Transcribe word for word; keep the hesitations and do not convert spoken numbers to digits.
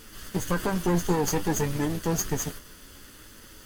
Está compuesto de siete segmentos que se